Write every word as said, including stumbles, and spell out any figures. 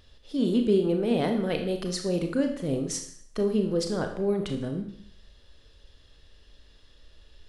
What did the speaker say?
He, being a man, might make his way to good things, though he was not born to them.